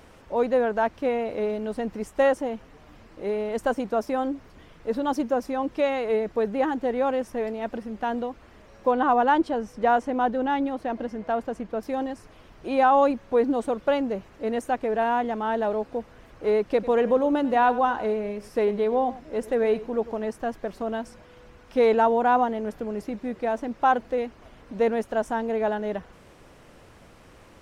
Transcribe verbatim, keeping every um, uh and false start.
Hoy de verdad que eh, nos entristece eh, esta situación. Es una situación que eh, pues días anteriores se venía presentando con las avalanchas. Ya hace más de un año se han presentado estas situaciones y a hoy pues nos sorprende en esta quebrada llamada El Abroco eh, que por el volumen de agua eh, se llevó este vehículo con estas personas que laboraban en nuestro municipio y que hacen parte de nuestra sangre galanera.